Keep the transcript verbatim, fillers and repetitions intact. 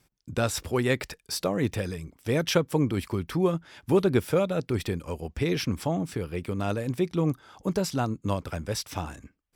Das Projekt Storytelling – Wertschöpfung durch Kultur wurde gefördert durch den Europäischen Fonds für regionale Entwicklung und das Land Nordrhein-Westfalen.